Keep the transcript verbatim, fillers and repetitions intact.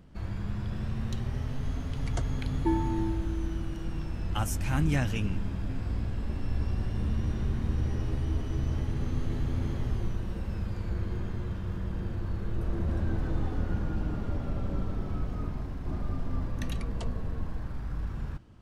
Askania-Ring.